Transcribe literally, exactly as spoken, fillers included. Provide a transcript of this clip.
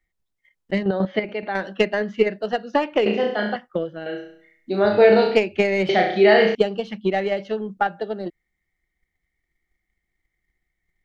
Entonces no sé qué tan, qué tan cierto, o sea, tú sabes que dicen tantas cosas. Yo me acuerdo que, que de Shakira decían que Shakira había hecho un pacto con el